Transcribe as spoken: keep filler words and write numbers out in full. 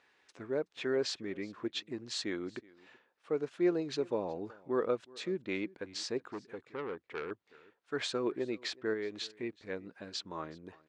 The rapturous meeting which ensued, for the feelings of all were of too deep and sacred a character for so inexperienced a pen as mine